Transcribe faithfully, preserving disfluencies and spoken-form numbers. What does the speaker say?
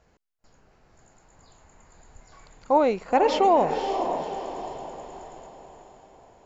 ой хорошо